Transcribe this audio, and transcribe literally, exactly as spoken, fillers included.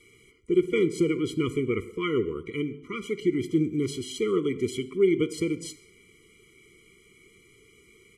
The defense said it was nothing but a firework, and prosecutors didn't necessarily disagree, but said it's